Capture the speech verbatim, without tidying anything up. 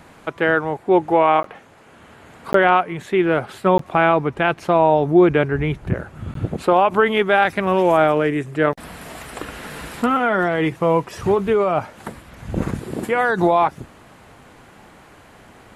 out there, and we'll, we'll go out, clear out. You can see the snow pile, but that's all wood underneath there. So I'll bring you back in a little while, ladies and gentlemen. Alrighty, folks, we'll do a yard walk